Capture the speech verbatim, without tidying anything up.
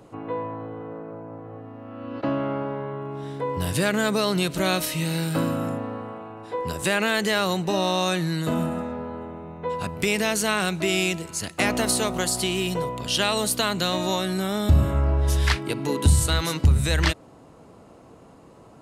Наверное, был неправ я, наверное, делал больно. Обида за обидой, за это все прости, но, пожалуйста, довольно. Я буду самым, поверь мне.